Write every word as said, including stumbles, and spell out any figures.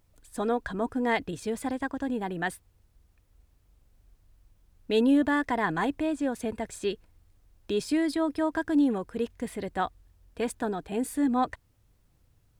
その科目が履修されたことになります。メニューバーからマイページを選択し、履修状況確認をクリックするとテストの点数も